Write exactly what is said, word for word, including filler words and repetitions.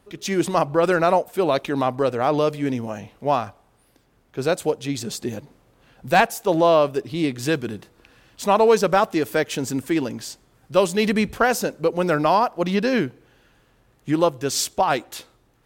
look at you as my brother and I don't feel like you're my brother. I love you anyway. Why? Because that's what Jesus did. That's the love that he exhibited. It's not always about the affections and feelings. Those need to be present, but when they're not, what do you do? You love despite